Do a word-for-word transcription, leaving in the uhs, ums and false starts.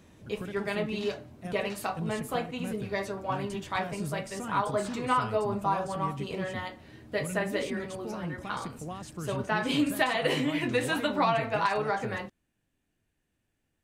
if you're going to be getting supplements like these and you guys are wanting to try things like this out, like do not go and buy one off the internet that says that you're going to lose one hundred pounds. So with that being said, this is the product that I would recommend.